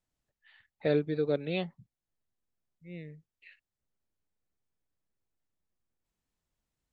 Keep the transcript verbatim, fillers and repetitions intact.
Help भी तो करनी है। हम्म।